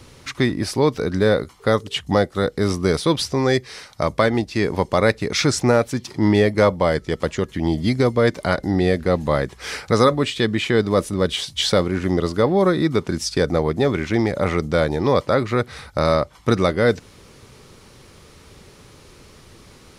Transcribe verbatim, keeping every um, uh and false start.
и слот для карточек microSD собственной памяти в аппарате шестнадцать мегабайт. Я подчеркиваю, не гигабайт, а мегабайт. Разработчики обещают двадцать два часа в режиме разговора и до тридцати одного дня в режиме ожидания. Ну, а также э, предлагают